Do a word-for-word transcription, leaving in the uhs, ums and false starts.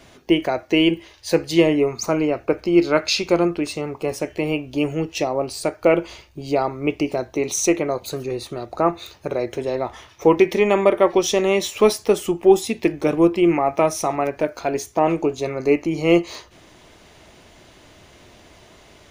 भुट्टे का तेल, सब्जियां एवं फल या प्रतिरक्षीकरण, तो इसे हम कह सकते हैं गेहूं, चावल, शक्कर या मिट्टी का तेल। सेकंड ऑप्शन जो है इसमें आपका राइट हो जाएगा। तैंतालीस नंबर का क्वेश्चन है, स्वस्थ सुपोषित गर्भवती माता सामान्यतः खालिस्तान को जन्म देती है।